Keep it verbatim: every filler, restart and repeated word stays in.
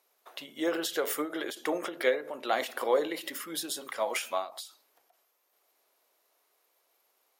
Die Iris der Vögel ist dunkelgelb und leicht gräulich, die Füße sind grauschwarz.